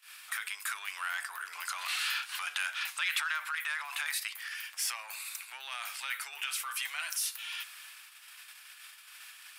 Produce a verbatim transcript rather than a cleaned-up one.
cooking cooling rack or whatever you want to call it. But uh, I think it turned out pretty daggone tasty. So we'll uh, let it cool just for a few minutes.